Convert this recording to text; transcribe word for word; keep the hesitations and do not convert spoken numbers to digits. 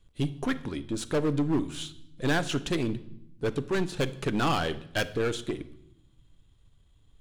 He quickly discovered the ruse and ascertained that the prince had connived at their escape.